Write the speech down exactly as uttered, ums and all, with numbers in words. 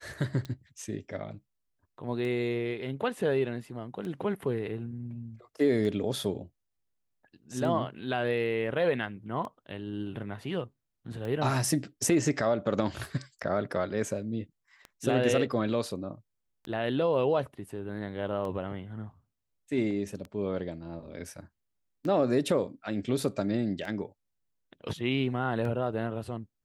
Sí, cabal. Como que, ¿en cuál se la dieron encima? ¿Cuál, cuál fue? El... Creo que el oso. Sí, No, ¿no? la de Revenant, ¿no? El Renacido. ¿No se la dieron? Ah, sí, sí, sí, cabal, perdón. Cabal, cabal, esa es mía. Esa es La la que sale de, con el oso, ¿no? la del Lobo de Wall Street se tendrían que haber dado para mí, ¿o no? Sí, se la pudo haber ganado esa. No, de hecho, ah, incluso también Django. Sí, mal, es verdad, tenés razón.